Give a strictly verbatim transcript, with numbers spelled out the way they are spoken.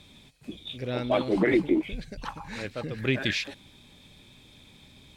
Grande. Ho fatto British. Hai fatto British.